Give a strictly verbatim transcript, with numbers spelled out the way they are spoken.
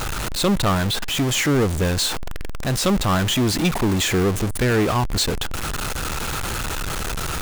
Sometimes she was sure of this, and sometimes she was equally sure of the very opposite.